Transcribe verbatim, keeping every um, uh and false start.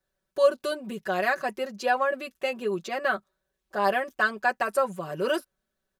परतून भिकाऱ्यांखातीर जेवण विकतें घेवचें ना कारण तांकां ताचो वालोरच